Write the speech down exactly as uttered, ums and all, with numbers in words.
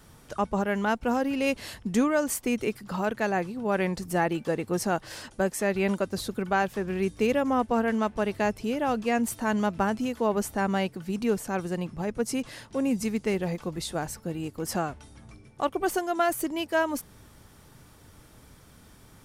अपहरणमा प्रहरीले डुरल स्थित एक घरका लागि वारेन्ट जारी गरेको छ। बक्सारियन गत शुक्रबार फेब्रुअरी तेह्रमा अपहरणमा परेका थिए र अज्ञात स्थानमा बाँधिएको अवस्थामा एक भिडियो सार्वजनिक भएपछि उनी जीवितै रहेको विश्वास गरिएको छ। अर्को प्रसङ्गमा सिडनीका